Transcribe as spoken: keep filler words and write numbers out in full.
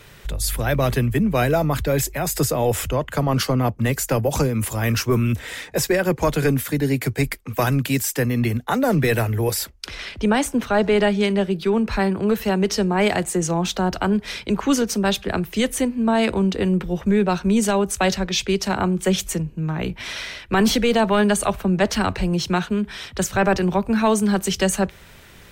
Das Freibad in Winnweiler macht als erstes auf. Dort kann man schon ab nächster Woche im Freien schwimmen. S W R-Reporterin Friederike Pick, wann geht's denn in den anderen Bädern los? Die meisten Freibäder hier in der Region peilen ungefähr Mitte Mai als Saisonstart an. In Kusel zum Beispiel am vierzehnten Mai und in Bruchmühlbach-Miesau zwei Tage später am sechzehnten Mai. Manche Bäder wollen das auch vom Wetter abhängig machen. Das Freibad in Rockenhausen hat sich deshalb